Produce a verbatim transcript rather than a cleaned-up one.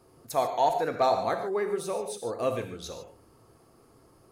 talk often about microwave results or oven results?